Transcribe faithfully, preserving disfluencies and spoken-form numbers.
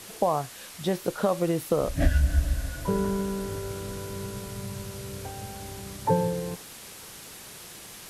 far just to cover this up.